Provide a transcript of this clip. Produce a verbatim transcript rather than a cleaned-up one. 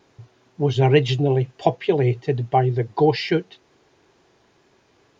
Was originally populated by the Goshute.